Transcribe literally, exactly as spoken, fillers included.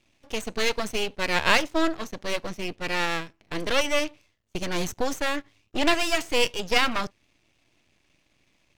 que se puede conseguir para iPhone o se puede conseguir para Android, así que no hay excusa. Y una de ellas se llama